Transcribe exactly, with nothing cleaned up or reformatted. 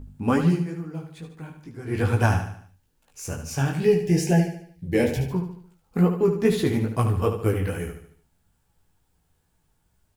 मैले मेरो लक्ष्य प्राप्ति गरिरहँदा संसारले त्यसलाई व्यर्थको र उद्देश्यहीन अनुभव गरिरह्यो।